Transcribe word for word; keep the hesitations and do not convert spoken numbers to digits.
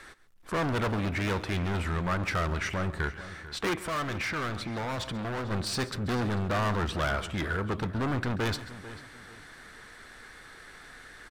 From the W G L T Newsroom, I'm Charlie Schlenker. State Farm Insurance lost more than six billion dollars last year, but the Bloomington-based